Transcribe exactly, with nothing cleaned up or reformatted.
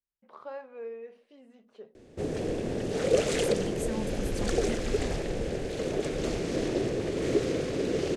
Preuve euh, physique. C'est une excellente question.